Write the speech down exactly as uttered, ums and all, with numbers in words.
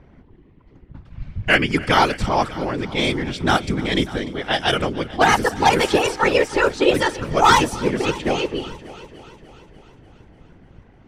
I mean, you gotta talk more in the game. You're just not doing anything. I, I don't know what... We'll have to play the games for you too, Jesus Christ, you big baby!